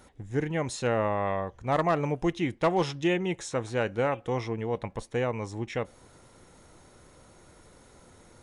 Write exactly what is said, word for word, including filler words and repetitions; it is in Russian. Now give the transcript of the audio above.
вернемся к нормальному пути. Того же ди эм икс взять, да, тоже у него там постоянно звучат